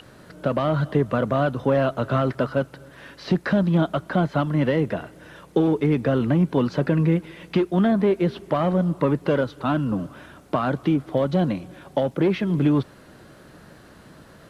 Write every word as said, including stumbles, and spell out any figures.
तबाह ते बर्बाद होया अकाल तखत सिखां दियां अखां सामने रहेगा। ਉਹ ਇਹ ਗੱਲ नहीं भुल सकणगे कि उन्हां दे इस पावन पवित्र स्थान नूं भारती फौजां ने ऑपरेशन ब्लू